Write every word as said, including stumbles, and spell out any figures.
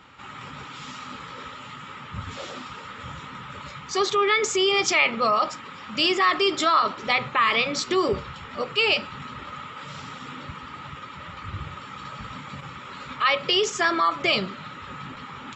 So students, see in the chat box, these are the jobs that parents do. Okay. I teach some of them.